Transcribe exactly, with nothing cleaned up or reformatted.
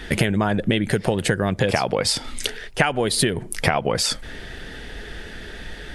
that came to mind that maybe could pull the trigger on Pitts? Cowboys. Cowboys too. Cowboys.